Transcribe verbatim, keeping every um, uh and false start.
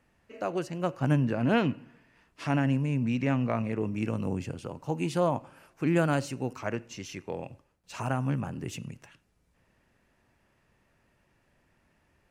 다고 생각하는 자는 하나님이 미디안 강해로 밀어놓으셔서 거기서 훈련하시고 가르치시고 사람을 만드십니다.